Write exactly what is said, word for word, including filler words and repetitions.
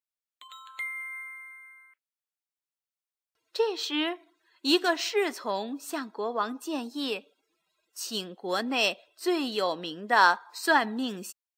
这时，一个侍从向国王建议，请国内最有名的算命